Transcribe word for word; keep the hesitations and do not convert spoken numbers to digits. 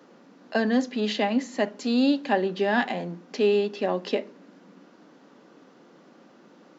Ernest P Shanks Siti Khalijah and Tay Teow Kiat